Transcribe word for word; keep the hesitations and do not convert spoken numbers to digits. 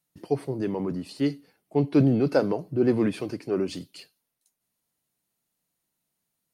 profondément modifié compte tenu notamment de l'évolution technologique.